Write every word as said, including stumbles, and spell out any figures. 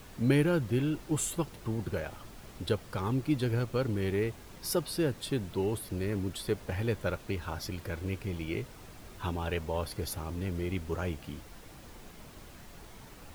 मेरा दिल उस वक्त टूट गया जब काम की जगह पर मेरे सबसे अच्छे दोस्त ने मुझसे पहले तरक्की हासिल करने के लिए हमारे बॉस के सामने मेरी बुराई की।